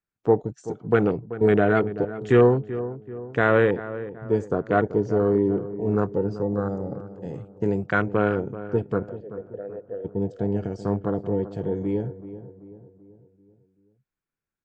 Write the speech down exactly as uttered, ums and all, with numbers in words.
Poco, ex- bueno, generar acto. Yo cabe destacar que soy una persona eh, que le encanta despertar temprano por alguna extraña razón para aprovechar el día.